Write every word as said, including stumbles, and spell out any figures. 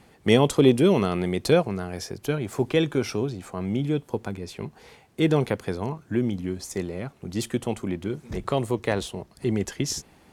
Mais entre les deux, on a un émetteur, on a un récepteur, il faut quelque chose, il faut un milieu de propagation. Et dans le cas présent, le milieu, c'est l'air. Nous discutons tous les deux, les cordes vocales sont émettrices.